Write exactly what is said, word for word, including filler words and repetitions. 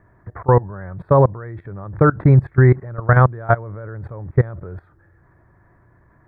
program, celebration on thirteenth Street and around the Iowa Veterans Home campus.